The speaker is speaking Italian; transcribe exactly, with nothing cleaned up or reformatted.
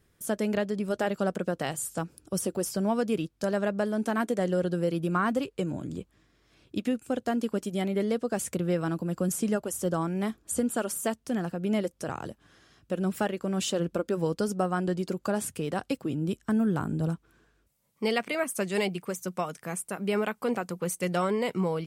state in grado di votare con la propria testa, o se questo nuovo diritto le avrebbe allontanate dai loro doveri di madri e mogli. I più importanti quotidiani dell'epoca scrivevano come consiglio a queste donne senza rossetto nella cabina elettorale, per non far riconoscere il proprio voto sbavando di trucco la scheda e quindi annullandola. Nella prima stagione di questo podcast abbiamo raccontato queste donne, mogli